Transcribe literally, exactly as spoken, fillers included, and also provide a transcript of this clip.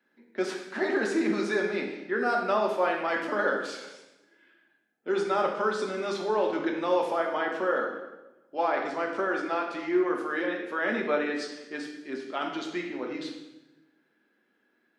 Because greater is he who's in me. You're not nullifying my prayers. There's not a person in this world who can nullify my prayer. Why? Because my prayer is not to you or for any, for anybody. It's, it's, it's, I'm just speaking what he's